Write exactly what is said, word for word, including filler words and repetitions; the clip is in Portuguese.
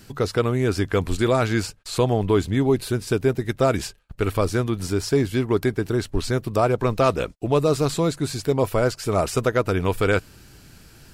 Cascanoinhas e Campos de Lages somam dois mil oitocentos e setenta hectares, perfazendo dezesseis vírgula oitenta e três por cento da área plantada. Uma das ações que o Sistema FAESC Senar Santa Catarina oferece